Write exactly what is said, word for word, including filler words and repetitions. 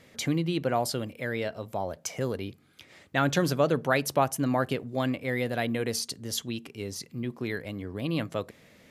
opportunity, but also an area of volatility. Now, in terms of other bright spots in the market, one area that I noticed this week is nuclear and uranium focus.